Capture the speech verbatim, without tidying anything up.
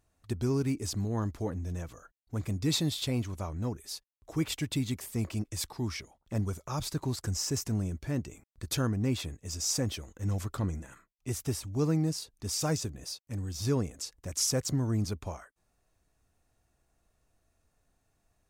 Debility is more important than ever. When conditions change without notice, quick strategic thinking is crucial. And with obstacles consistently impending, determination is essential in overcoming them. It's this willingness, decisiveness, and resilience that sets Marines apart.